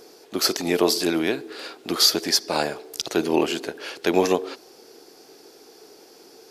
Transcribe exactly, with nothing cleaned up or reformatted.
Duch Svätý nerozdeľuje, Duch Svätý spája. A to je dôležité. Tak možno